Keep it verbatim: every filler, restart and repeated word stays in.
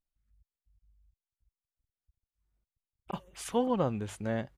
あ、そうなんですね。